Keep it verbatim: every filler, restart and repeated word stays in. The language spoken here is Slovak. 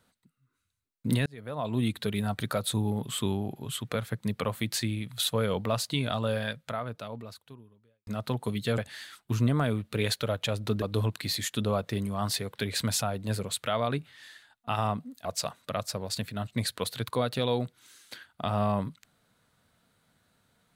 dnes je veľa ľudí, ktorí napríklad sú, sú, sú perfektní profíci v svojej oblasti, ale práve tá oblasť, ktorú robia, natoľko vyťažuje, už nemajú priestor a čas do, do hĺbky si študovať tie nuancy, o ktorých sme sa aj dnes rozprávali. A práca, práca vlastne finančných sprostredkovateľov. A